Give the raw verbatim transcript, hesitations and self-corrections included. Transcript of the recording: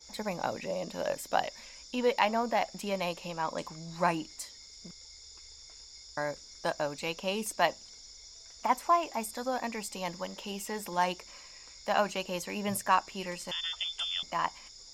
to bring O J into this, but even I know that D N A came out like right for the O J case, but that's why I still don't understand when cases like the O J case or even Scott Peterson, that